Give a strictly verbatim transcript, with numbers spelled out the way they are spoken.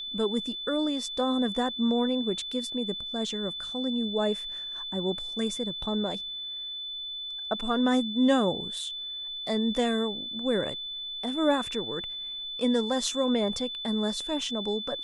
But with the earliest dawn of that morning which gives me the pleasure of calling you wife, I will place it upon my... upon my nose, and there wear it, ever afterward, in the less romantic and less fashionable but